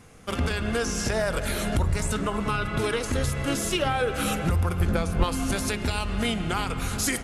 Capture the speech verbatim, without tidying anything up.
Pertenecer, porque esto es normal, tú eres especial. No permitas más ese caminar. Si